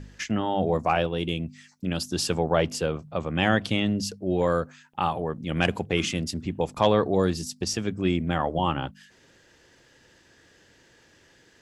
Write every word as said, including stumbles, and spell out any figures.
or violating, you know, the civil rights of, of Americans or, uh, or, you know, medical patients and people of color, or is it specifically marijuana?